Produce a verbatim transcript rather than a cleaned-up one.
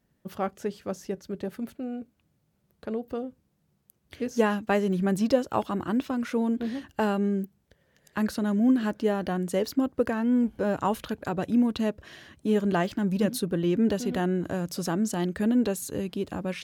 Man fragt sich, was jetzt mit der fünften Kanope ist. Ja, weiß ich nicht. Man sieht das auch am Anfang schon. Mhm. Ähm, Aang Son-Amun hat ja dann Selbstmord begangen, beauftragt aber Imhotep, ihren Leichnam wiederzubeleben, dass mhm. sie dann äh, zusammen sein können. Das äh, geht aber